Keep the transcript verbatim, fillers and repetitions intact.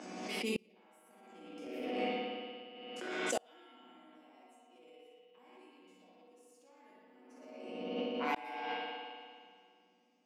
figure out something different. So I learned that if I didn't start with the start of my day, I